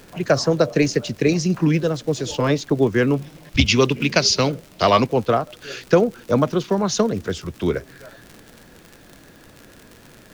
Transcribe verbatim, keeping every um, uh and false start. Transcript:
Aplicação da trezentos e setenta e três incluída nas concessões que o governo pediu a duplicação, está lá no contrato. Então, é uma transformação na infraestrutura.